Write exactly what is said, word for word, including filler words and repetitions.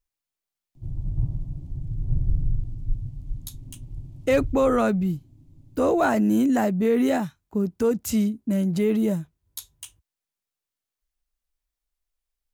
Epo rọ̀bì tó wà ní Liberia kò tó ti Nàìjíríà.